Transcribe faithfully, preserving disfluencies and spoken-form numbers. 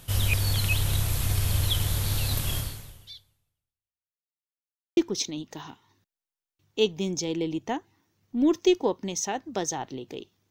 कुछ नहीं कहा। एक दिन जयललिता मूर्ति को अपने साथ बाजार ले गई।